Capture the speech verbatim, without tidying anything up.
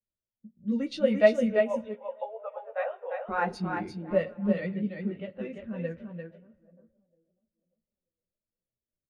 literally, basically, basically all, all that was available prior to prior you, to but, but you know, you know, you get those kind of kind of